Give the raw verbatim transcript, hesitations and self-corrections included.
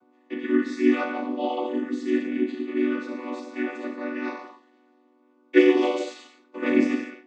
If you were to see it up on the wall, if you were to see it in a YouTube video that someone else has made, it's like right now. It looks amazing.